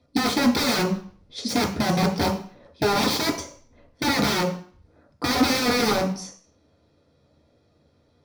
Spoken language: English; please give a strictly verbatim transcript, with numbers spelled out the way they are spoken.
You should go, she said presently. You wish it? Very well. Go to your rooms.